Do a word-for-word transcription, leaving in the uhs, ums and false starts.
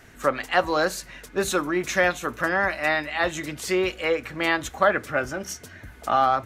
From Evolus. This is a retransfer printer, and as you can see, it commands quite a presence. Uh,